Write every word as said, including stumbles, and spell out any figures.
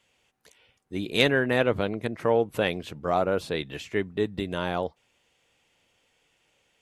The Internet of Uncontrolled Things brought us a distributed denial